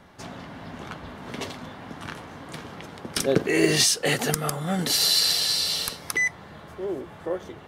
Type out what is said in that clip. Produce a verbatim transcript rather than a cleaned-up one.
That is at the moment. Oh, crikey.